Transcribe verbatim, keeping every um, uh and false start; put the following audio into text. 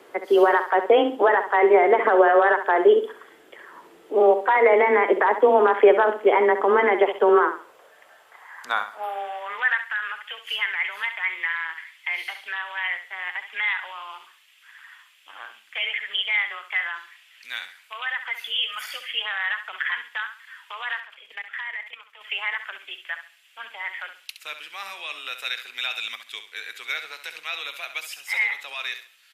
في ورقتين، ورقة لها وورقة لي، وقال لنا ابعثوهما في ظرف لأنكم ما نجحتما. نعم. والورقة مكتوب فيها معلومات عن الأسماء وأسماء وتاريخ الميلاد وكذا. نعم. وورقتي مكتوب فيها رقم خمسة، وورقة ابنة خالتي مكتوب فيها رقم ستة. منتهى الحب. طيب ما هو تاريخ الميلاد اللي مكتوب؟ انتوا قريتوا تاريخ الميلاد ولا بس حسيتوا انه تواريخ؟